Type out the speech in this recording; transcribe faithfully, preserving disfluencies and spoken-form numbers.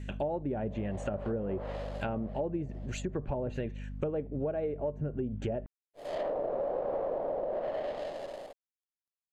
all the I G N stuff, really. Um, all these super polished things. But like what I ultimately get